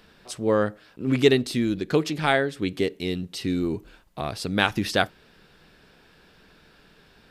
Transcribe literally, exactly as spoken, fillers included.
That's where we get into the coaching hires. We get into uh, some Matthew Stafford.